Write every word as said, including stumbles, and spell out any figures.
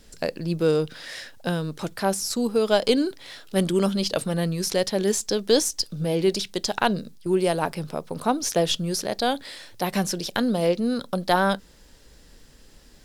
Liebe ähm, Podcast-ZuhörerInnen, wenn du noch nicht auf meiner Newsletterliste bist, melde dich bitte an. julialarkemper punkt com slash newsletter. Da kannst du dich anmelden und da